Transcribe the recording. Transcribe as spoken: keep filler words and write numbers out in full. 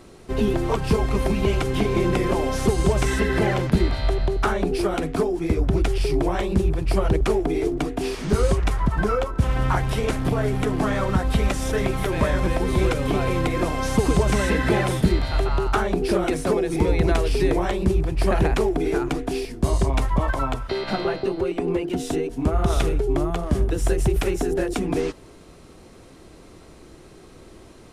Eat or joke if we ain't getting it on. So what's it gonna be? I ain't tryna go there with you. I ain't even tryna go there with you. No, no, I can't play around. I can't stay around if we ain't getting it on. So what's it gonna be? I ain't tryna go there with you. I ain't even tryna go there with you. Uh-uh, uh-uh. I like the way you make it shake, mom. Shake, mom. The sexy faces that you make.